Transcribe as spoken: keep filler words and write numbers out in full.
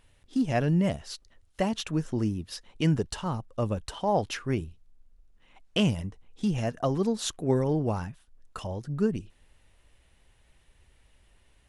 He had a nest thatched with leaves in the top of a tall tree. And he had a little squirrel wife called Goody.